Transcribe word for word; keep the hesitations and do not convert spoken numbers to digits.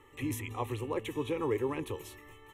P C offers electrical generator rentals.